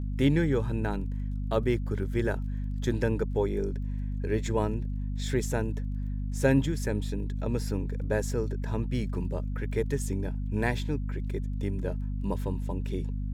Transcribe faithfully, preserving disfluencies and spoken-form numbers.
ꯇꯤꯅꯨ ꯌꯣꯍꯥꯟꯅꯥꯟ, ꯑꯕꯦ ꯀꯨꯔꯨꯚꯤꯂꯥ, ꯆꯨꯡꯗꯪꯒꯄꯣꯌꯤꯜ, ꯔꯤꯖꯋꯥꯟ, ꯁ꯭ꯔꯤꯁꯥꯟꯊ, ꯁꯟꯖꯨ ꯁꯦꯝꯁꯟ ꯑꯃꯁꯨꯡ basil ꯊꯥꯝꯄꯤꯒꯨꯝꯕ ꯀ꯭ꯔꯤꯀꯦꯇꯔꯁꯤꯡꯅ national cricket ꯇꯤꯝꯗ ꯃꯐꯝ ꯐꯪꯈꯤ꯫